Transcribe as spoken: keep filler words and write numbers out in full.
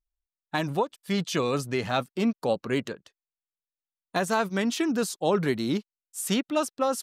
and what features they have incorporated. As I have mentioned this already, C plus plus